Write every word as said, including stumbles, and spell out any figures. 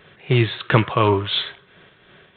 He's composed.